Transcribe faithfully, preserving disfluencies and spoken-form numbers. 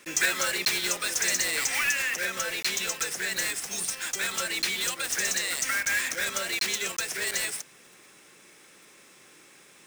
wenn man die Million befindet, wenn man die Million befindet, Fuß, wenn man die Million befindet, wenn man die Million befindet.